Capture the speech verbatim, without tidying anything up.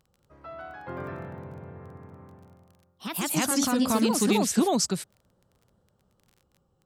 Herzlich willkommen, Herzlich willkommen zu den Führungsgesprächen.